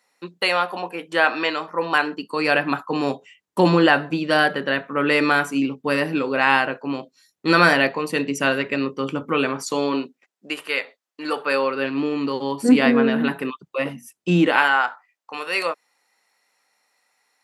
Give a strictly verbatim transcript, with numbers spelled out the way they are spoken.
un tema como que ya menos romántico y ahora es más como cómo la vida te trae problemas y los puedes lograr, como una manera de concientizar de que no todos los problemas son, dizque, lo peor del mundo, si hay maneras en las Uh-huh. que no te puedes ir a, como te digo,